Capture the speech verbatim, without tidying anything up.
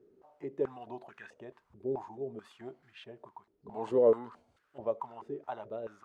et tellement d'autres casquettes. Bonjour monsieur Michel Cocotte. Bonjour à vous. On va commencer à la base.